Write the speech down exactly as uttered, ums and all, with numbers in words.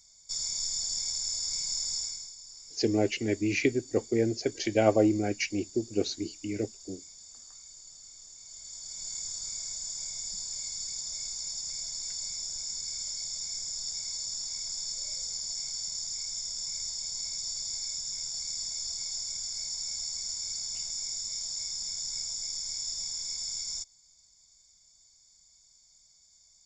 Tvůrci mléčné výživy pro kojence přidávají mléčný tuk do svých výrobků.